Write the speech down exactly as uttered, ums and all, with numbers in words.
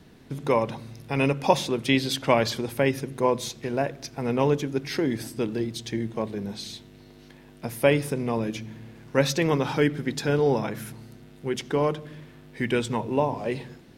of God, and an apostle of Jesus Christ for the faith of God's elect and the knowledge of the truth that leads to godliness. A faith and knowledge resting on the hope of eternal life, which God, who does not lie,